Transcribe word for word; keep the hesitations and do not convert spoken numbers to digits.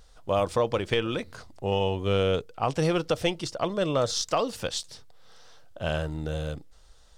var frábær í feluleik og uh, aldrei hefur þetta fengist almennilega staðfest en uh,